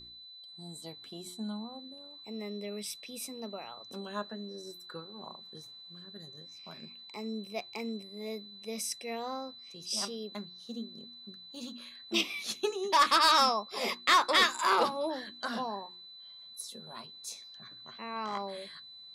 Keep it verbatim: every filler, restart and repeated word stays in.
Is there peace in the world now? And then there was peace in the world. And what happened to this girl? What happened to this one? And the, and the, this girl, Daisy, she... I'm, I'm hitting you. I'm hitting I'm hitting you. Ow! Ow, ow, ow! Oh. That's right. Ow.